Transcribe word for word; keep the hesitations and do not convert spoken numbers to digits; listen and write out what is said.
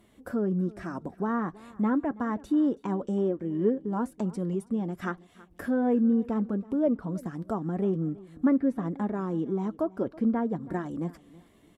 เคยมีข่าวบอกว่าน้ำประปาที่ แอล เอ หรือลอสแองเจลิสเนี่ยนะคะเคยมีการปนเปื้อนของสารก่อมะเร็งมันคือสารอะไรแล้วก็เกิดขึ้นได้อย่างไรนะคะ